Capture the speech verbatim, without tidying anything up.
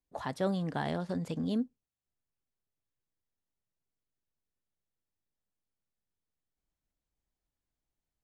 과정인가요, 선생님?